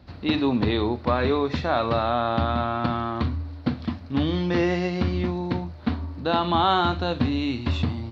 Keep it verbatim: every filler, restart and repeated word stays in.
e do meu pai Oxalá. No meio da mata virgem